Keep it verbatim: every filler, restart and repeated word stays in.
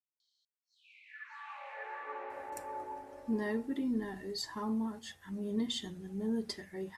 Nobody knows how much ammunition the military